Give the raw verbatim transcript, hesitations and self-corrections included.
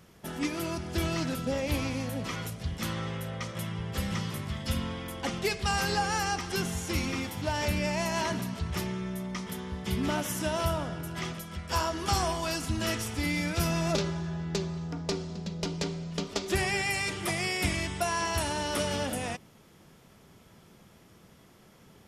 You through the pain, I give my life to see you flying. My son, I'm always next to you.